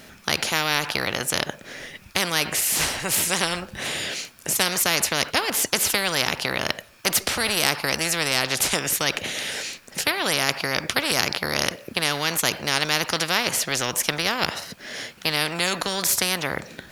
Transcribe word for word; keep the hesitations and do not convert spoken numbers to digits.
Like, how accurate is it? And, like, some some sites were like, oh, it's it's fairly accurate. It's pretty accurate. These were the adjectives, like, fairly accurate, pretty accurate. You know, one's like, not a medical device. Results can be off. You know, no gold standard.